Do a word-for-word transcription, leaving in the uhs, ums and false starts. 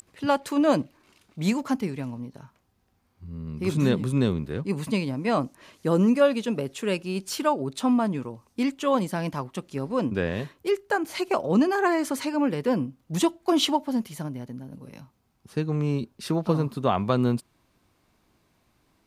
필라투는 미국한테 유리한 겁니다. 음, 이게 무슨, 내, 무슨 내용인데요? 이게 무슨 얘기냐면 연결 기준 매출액이 칠억 오천만 유로, 일조 원 이상인 다국적 기업은 네. 일단 세계 어느 나라에서 세금을 내든 무조건 십오 퍼센트 이상은 내야 된다는 거예요. 세금이 십오 퍼센트도 어. 안 받는